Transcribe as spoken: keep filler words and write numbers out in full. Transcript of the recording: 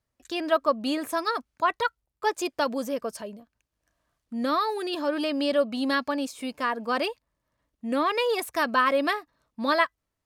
केन्द्रको बिलसँग पटक्क चित्त बुझेको छैन। न उनीहरूले मेरो बिमा पनि स्वीकार गरे न नै यसका बारेमा मलाई